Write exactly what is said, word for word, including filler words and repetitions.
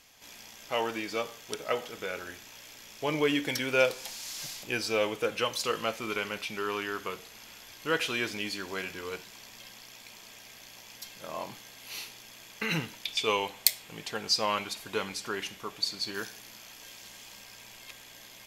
power these up without a battery. One way you can do that is uh, with that jump start method that I mentioned earlier, but there actually is an easier way to do it. Um, so let me turn this on just for demonstration purposes here.